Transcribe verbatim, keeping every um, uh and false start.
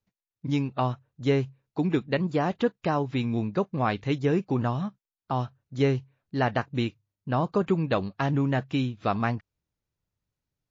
Nhưng o, dê, cũng được đánh giá rất cao vì nguồn gốc ngoài thế giới của nó. O, dê, là đặc biệt, nó có rung động Anunnaki và mang